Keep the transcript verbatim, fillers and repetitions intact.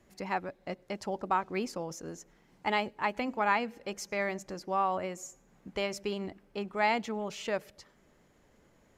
to have a, a, a talk about resources. And I, I think what I've experienced as well is there's been a gradual shift